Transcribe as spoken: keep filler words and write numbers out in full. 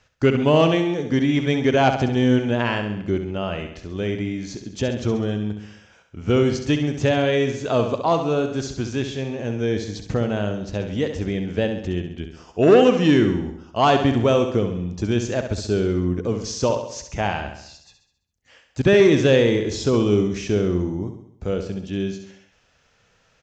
Good morning, good evening, good afternoon, and good night, ladies, gentlemen, those dignitaries of other disposition and those whose pronouns have yet to be invented. All of you, I bid welcome to this episode of Sots Cast. Today is a solo show, personages.